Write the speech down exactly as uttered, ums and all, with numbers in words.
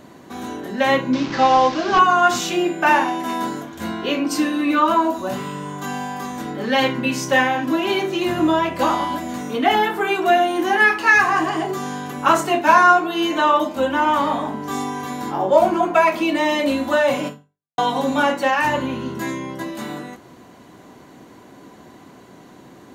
Let me call the lost sheep back into your way. Let me stand with you, my God, in every way that I can. I'll step out with open arms, I won't hold back in any way. Oh, my daddy,